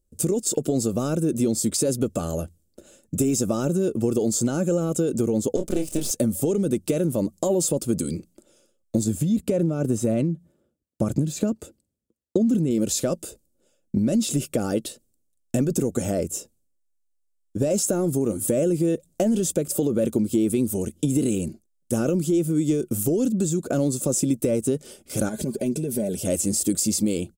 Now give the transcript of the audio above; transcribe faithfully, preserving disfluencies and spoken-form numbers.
Trots op onze waarden die ons succes bepalen. Deze waarden worden ons nagelaten door onze oprichters en vormen de kern van alles wat we doen. Onze vier kernwaarden zijn partnerschap, ondernemerschap, Menschlichkeit en betrokkenheid. Wij staan voor een veilige en respectvolle werkomgeving voor iedereen. Daarom geven we je voor het bezoek aan onze faciliteiten graag nog enkele veiligheidsinstructies mee.